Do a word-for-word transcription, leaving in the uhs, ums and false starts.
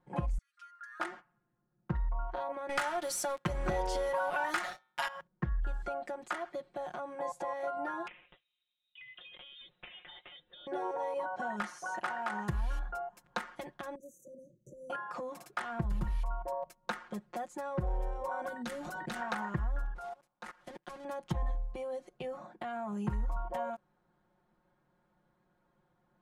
I'm on notice, hoping that you don't run. You think I'm tepid, but I'm Mister Igno. And all of your posts, ah, and I'm just gonna play it cool now. But that's not what I wanna do now. And I'm not tryna be with you now, you now.